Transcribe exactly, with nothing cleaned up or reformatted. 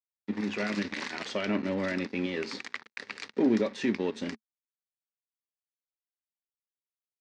Everything's around in here now, so I don't know where anything is. Oh, we got two boards in.